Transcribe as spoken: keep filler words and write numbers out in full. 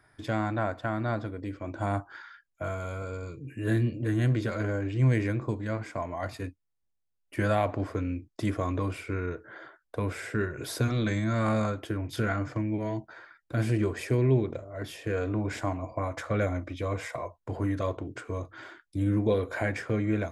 加拿大，加拿大这个地方它，呃，人人烟比较，呃，因为人口比较少嘛，而且绝大部分地方都是都是森林啊这种自然风光，但是有修路的，而且路上的话车辆也比较少，不会遇到堵车。你如果开车约两